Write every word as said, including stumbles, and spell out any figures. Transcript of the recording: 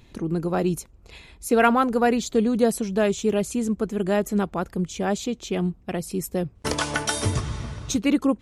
Трудно говорить. Североман говорит, что люди, осуждающие расизм, подвергаются нападкам чаще, чем расисты. Четыре крупные